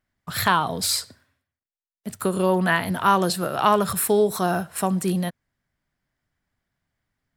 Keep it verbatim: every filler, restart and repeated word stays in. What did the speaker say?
chaos. Met corona en alles, alle gevolgen van dien.